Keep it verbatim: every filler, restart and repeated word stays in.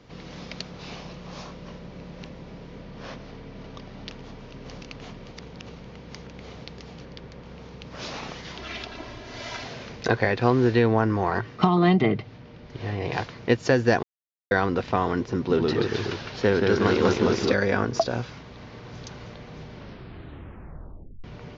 Okay, I told him to do one more. Call ended. Yeah, yeah, yeah. It says that when you're on the phone, it's in Bluetooth, Bluetooth. so it doesn't let you listen to stereo and stuff.